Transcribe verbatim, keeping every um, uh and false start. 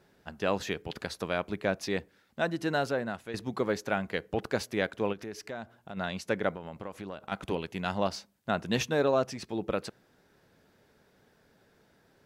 a ďalšie podcastové aplikácie. Nájdete nás aj na facebookovej stránke Podcasty Aktuality bodka es ká a na instagramovom profile Aktuality na hlas. Na dnešnej relácii spolupracovali